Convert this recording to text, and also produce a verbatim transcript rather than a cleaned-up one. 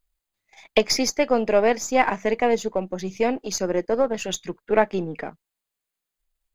Existe controversia acerca de su composición y sobre todo de su estructura química.